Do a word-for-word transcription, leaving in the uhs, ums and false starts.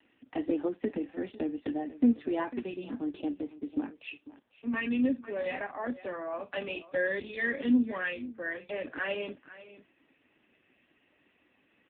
as they hosted their first service event since reactivating on campus this March. My name is Glorietta Arturo. I'm a third year in Winesburg, and I am